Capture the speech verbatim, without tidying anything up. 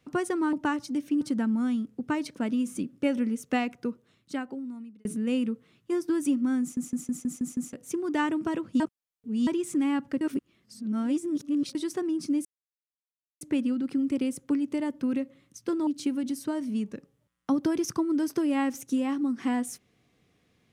Após a maior parte definitiva da mãe, o pai de Clarice, Pedro Lispector, já com um nome brasileiro, e as duas irmãs se mudaram para o Rio. E Clarice, na época, nós justamente nesse período que o interesse por literatura se tornou definitiva de sua vida. Autores como Dostoiévski e Hermann Hesse